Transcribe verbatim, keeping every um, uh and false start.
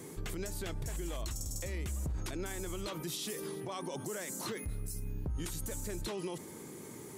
Vanessa and Pegula, ayy. And I ain't never loved this shit, but I got good at it quick. Used to step ten toes, no